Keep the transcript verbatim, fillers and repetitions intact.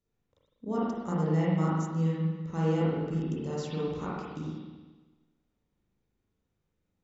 What are the landmarks near Paya Ubi Industrial Park E?